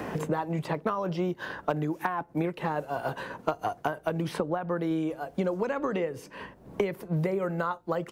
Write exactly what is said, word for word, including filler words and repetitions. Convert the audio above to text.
It's that new technology, a new app, Meerkat, a, a, a, a new celebrity, uh, you know, whatever it is, if they are not likely